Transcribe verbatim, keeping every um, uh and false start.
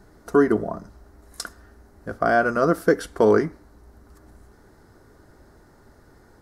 three to one. If I add another fixed pulley,